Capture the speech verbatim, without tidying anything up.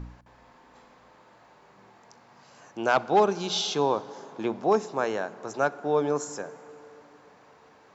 Набор еще, любовь моя, познакомился.